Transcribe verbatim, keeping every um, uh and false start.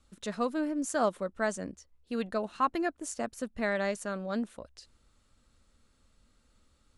If Jehovah himself were present, he would go hopping up the steps of paradise on one foot.